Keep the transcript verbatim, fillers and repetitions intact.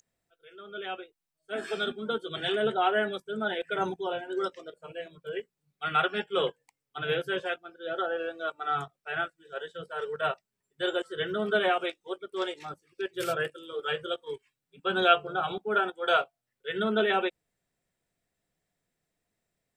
రెండు వందల యాభై సార్ కొందరికి ఉండొచ్చు, మన నెల నెలకు ఆదాయం వస్తుంది, మనం ఎక్కడ అమ్ముకోవాలనేది కూడా కొందరు సందేహం ఉంటుంది. మన నర్మేట్లో మన వ్యవసాయ శాఖ మంత్రి గారు, అదేవిధంగా మన finance minister Harish Rao sir కూడా ఇద్దరు కలిసి రెండు వందల యాభై కోట్లతోని మన సిద్దిపేట జిల్లా రైతులు రైతులకు ఇబ్బంది కాకుండా అమ్ముకోవడానికి కూడా రెండు వందల యాభై